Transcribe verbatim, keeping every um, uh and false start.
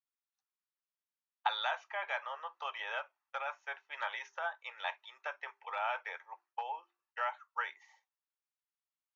Alaska ganó notoriedad tras ser finalista en la quinta temporada de RuPaul's Drag Race.